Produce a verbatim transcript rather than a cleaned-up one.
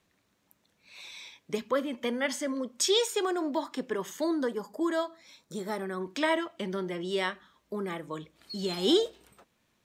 Después de internarse muchísimo en un bosque profundo y oscuro, llegaron a un claro en donde había un árbol. Y ahí